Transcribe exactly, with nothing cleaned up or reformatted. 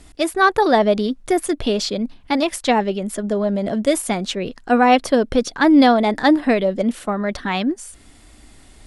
Is not the levity, dissipation, and extravagance of the women of this century arrived to a pitch unknown and unheard of in former times?